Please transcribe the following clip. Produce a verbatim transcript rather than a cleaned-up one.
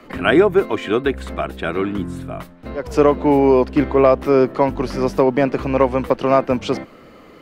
Krajowy Ośrodek Wsparcia Rolnictwa. Jak co roku od kilku lat konkurs został objęty honorowym patronatem przez